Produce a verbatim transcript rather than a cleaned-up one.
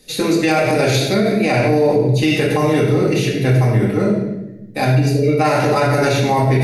Çalıştığımız bir arkadaştı. Yani o Kate'i de tanıyordu, eşimi de tanıyordu. Yani biz onu daha çok arkadaş muhabbeti